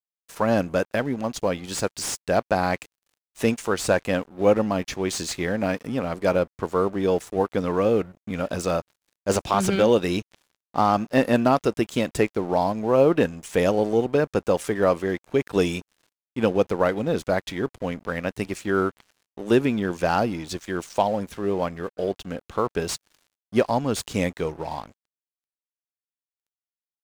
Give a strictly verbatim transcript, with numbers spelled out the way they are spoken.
friend, but every once in a while you just have to step back, think for a second, what are my choices here? And I, you know, I've got a proverbial fork in the road, you know, as a, as a possibility. Mm-hmm. Um, and, and not that they can't take the wrong road and fail a little bit, but they'll figure out very quickly, you know, what the right one is. Back to your point, Brain, I think if you're living your values, if you're following through on your ultimate purpose, you almost can't go wrong.